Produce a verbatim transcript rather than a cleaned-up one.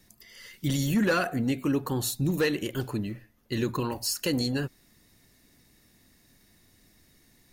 Il y eut là une éloquence nouvelle et inconnue, l'éloquence canine.